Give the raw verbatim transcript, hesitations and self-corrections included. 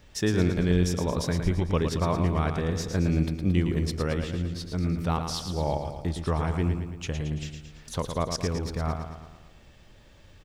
And it is a lot of the same people, but it's about new ideas and new inspirations, and that's what is driving change. It talks about skills gap.